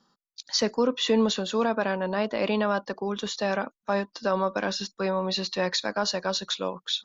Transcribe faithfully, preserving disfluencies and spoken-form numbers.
See kurb sündmus on suurepärane näide erinevate kuulduste ja vajutuste omapärasest põimumisest üheks väga segaseks looks.